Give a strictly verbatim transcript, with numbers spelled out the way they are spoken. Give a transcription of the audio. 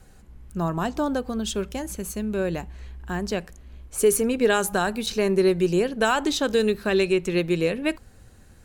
Normal tonda konuşurken sesim böyle. Ancak sesimi biraz daha güçlendirebilir, daha dışa dönük hale getirebilir ve